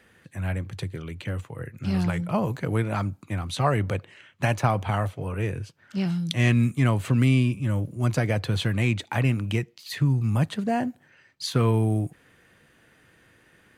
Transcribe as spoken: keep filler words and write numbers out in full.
and I didn't particularly care for it. And yeah. I was like, oh, okay, well, I'm, you know, I'm sorry, but that's how powerful it is. Yeah. And, you know, for me, you know, once I got to a certain age, I didn't get too much of that. So